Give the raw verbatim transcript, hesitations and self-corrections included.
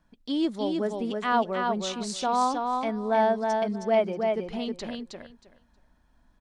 Evil was the hour when she saw and loved and wedded the painter.